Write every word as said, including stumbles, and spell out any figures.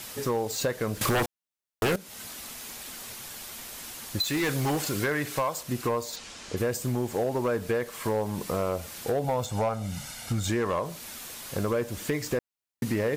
little second clock here. You see it moved very fast because it has to move all the way back from uh, almost one to zero. And the way to fix that behavior